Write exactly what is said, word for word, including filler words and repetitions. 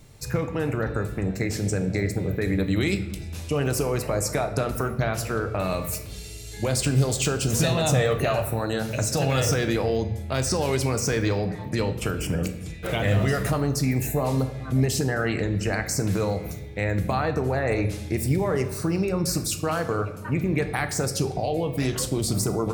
Kochman, Director of Communications and Engagement with A V W E. Joined as always by Scott Dunford, pastor of Western Hills Church in San Mateo, yeah. California. I still want to say the old, I still always want to say the old the old church name. God and knows. We are coming to you from Missionary in Jacksonville. And by the way, if you are a premium subscriber, you can get access to all of the exclusives that we're